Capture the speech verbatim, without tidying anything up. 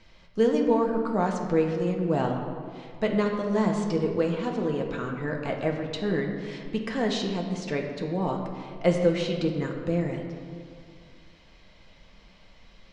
Lily bore her cross bravely and well, but not the less did it weigh heavily upon her at every turn, because she had the strength to walk, as though she did not bear it.